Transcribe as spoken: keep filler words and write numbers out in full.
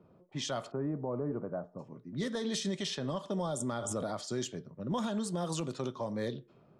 پیشرفت‌های بالایی رو به دست آوردیم. یه دلیلش اینه که شناخت ما از مغز داره افزایش پیدا می‌کنه. ما هنوز مغز رو به طور کامل